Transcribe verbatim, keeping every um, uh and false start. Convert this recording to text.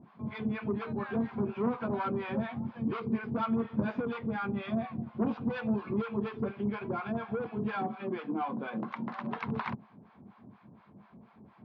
के लिए मुझे प्रोजेक्ट मंजूर करवाने हैं, जो सिरसा में पैसे लेके आने हैं, उसके लिए मुझे चंडीगढ़ जाना है, वो मुझे आपने भेजना होता है।